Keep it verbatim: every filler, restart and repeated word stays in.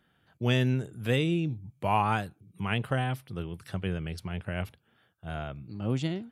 When they bought Minecraft, the, the company that makes Minecraft, um, Mojang?